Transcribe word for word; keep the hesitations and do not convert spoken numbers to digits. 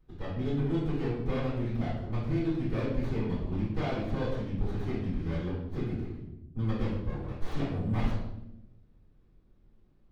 Mi rendo conto che è un tono delicato, ma credo che i tempi siano maturi, cari soci di possessione di Pisello, sentitevi, non abbiate paura, siamo maschi.